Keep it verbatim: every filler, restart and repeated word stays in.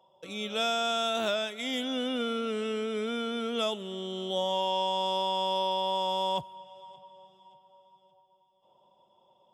إله إلا الله